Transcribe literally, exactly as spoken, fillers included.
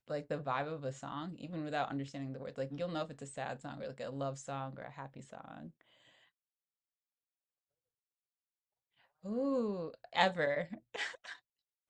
like the vibe of a song, even without understanding the words. Like you'll know if it's a sad song or like a love song or a happy song. Ooh, ever.